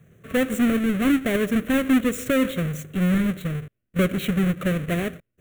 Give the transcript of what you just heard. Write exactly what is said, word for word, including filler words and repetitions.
approximately one thousand five hundred soldiers in Niger, but it should be recalled that